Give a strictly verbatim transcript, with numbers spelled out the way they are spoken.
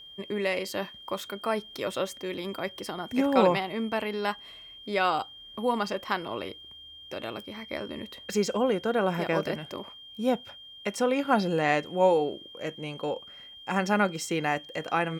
yleisö, koska kaikki osasi tyyliin kaikki sanat, Joo. ketkä oli meidän ympärillä. Ja huomasi, että hän oli todellakin häkeltynyt. Siis oli todella häkeltynyt. Ja otettu. Jep. Että se oli ihan silleen, että wow, että niinku, hän sanoikin siinä, että, että aina